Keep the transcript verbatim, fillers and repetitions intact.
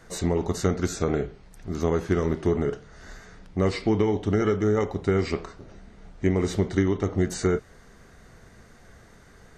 Smo malo koncentrisani za ovaj finalni turnir. Naš put do ovog turnira je bio jako težak. Imali smo tri utakmice.